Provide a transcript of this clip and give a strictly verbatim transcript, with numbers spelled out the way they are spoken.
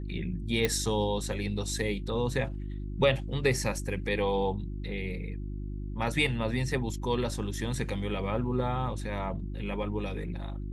el yeso saliéndose y todo, o sea, bueno, un desastre, pero eh, más bien, más bien se buscó la solución, se cambió la válvula, o sea, la válvula de la